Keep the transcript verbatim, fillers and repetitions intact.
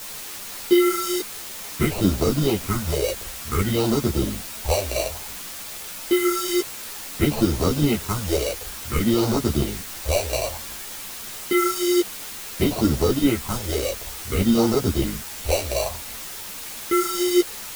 This is Radio Treehawk, Radio Liberty, Kawa. This is Radio Treehawk, Radio Liberty, Kawa. This is Radio Treehawk, Radio Liberty, Kawa.